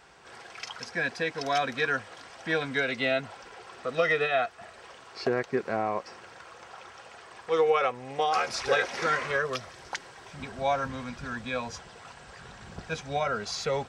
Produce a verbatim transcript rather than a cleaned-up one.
It's going to take a while to get her feeling good again, but look at that. Check it out. Look at what a monster. Light current here, where you can get water moving through her gills. This water is so